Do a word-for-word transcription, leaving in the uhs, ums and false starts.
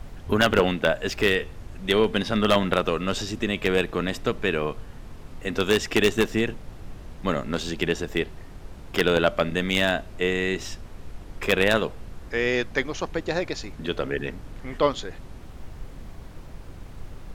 Una pregunta, es que llevo pensándola un rato, no sé si tiene que ver con esto, pero entonces quieres decir, bueno, no sé si quieres decir, que lo de la pandemia es creado. Eh, tengo sospechas de que sí. Yo también, ¿eh? Entonces,